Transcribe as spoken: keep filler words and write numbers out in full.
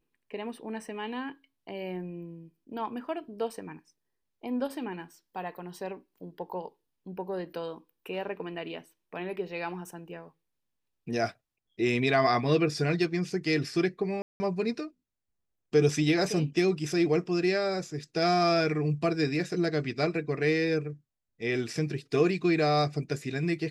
Queremos una semana, eh, no, mejor dos semanas. En dos semanas para conocer un poco, un poco de todo. ¿Qué recomendarías? Ponele que llegamos a Santiago. Ya. Eh, mira, a modo personal yo pienso que el sur es como más bonito, pero si llega a Sí, Santiago quizá igual podrías estar un par de días en la capital, recorrer el centro histórico, ir a Fantasilandia, que es